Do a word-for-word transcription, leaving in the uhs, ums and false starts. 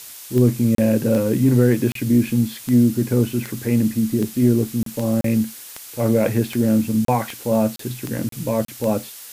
We're looking at uh, univariate distribution, skew, kurtosis for pain and P T S D are looking fine. Talking about histograms and box plots, histograms and box plots.